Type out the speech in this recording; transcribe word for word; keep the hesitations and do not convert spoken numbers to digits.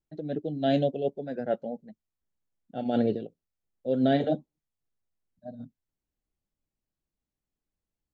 तो मेरे को नाइन ओ क्लॉक को मैं घर आता हूँ अपने, आप मान के चलो। और नाइन ओ,